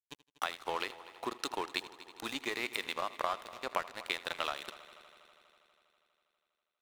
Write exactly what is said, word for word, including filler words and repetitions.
ഐഹോളെ, കുർത്തുകോട്ടി, പുലിഗെരെ എന്നിവ പ്രാഥമിക പഠന കേന്ദ്രങ്ങളായിരുന്നു.